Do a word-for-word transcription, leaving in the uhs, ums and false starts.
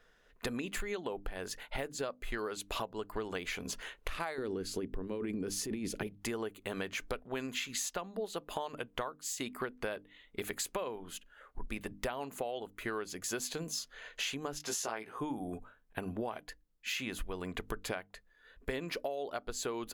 Demetria Lopez heads up Pura's public relations, tirelessly promoting the city's idyllic image, but when she stumbles upon a dark secret that, if exposed, would be the downfall of Pura's existence, she must decide who and what she is willing to protect. Binge all episodes